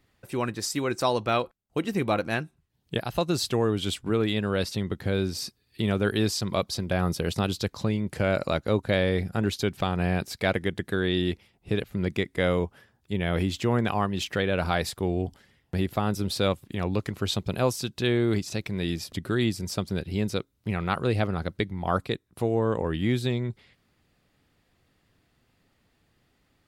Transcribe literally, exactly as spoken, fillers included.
if you want to just see what it's all about. What do you think about it, man? Yeah, I thought this story was just really interesting because, you know, there is some ups and downs there. It's not just a clean cut, like, okay, understood finance, got a good degree, hit it from the get-go. You know, he's joined the Army straight out of high school. He finds himself, you know, looking for something else to do. He's taking these degrees in something that he ends up, you know, not really having like a big market for or using.